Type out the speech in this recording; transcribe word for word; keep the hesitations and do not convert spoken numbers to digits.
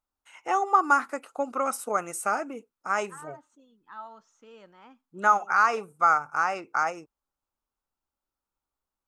É uma marca que comprou a Sony, sabe? Aivo. Ah, sim, A-O-C, né? Não, Que Aiva, Ai Ai